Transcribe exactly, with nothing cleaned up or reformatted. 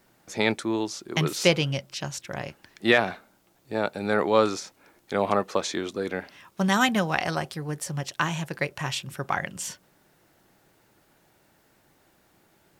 with hand tools. It and was, fitting it just right. Yeah, yeah. And there it was, you know, one hundred plus years later. Well, now I know why I like your wood so much. I have a great passion for barns.